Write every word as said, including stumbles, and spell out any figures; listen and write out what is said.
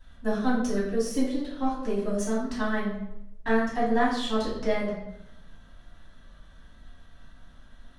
The hunter pursued it hotly for some time, and at last shot it dead.